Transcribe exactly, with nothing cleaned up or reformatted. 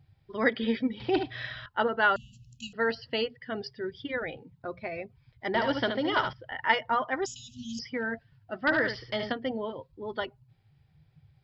the Lord gave me about verse faith comes through hearing, okay? And that, that was, was something, something else. else. I, I'll ever hear a verse and something will, will like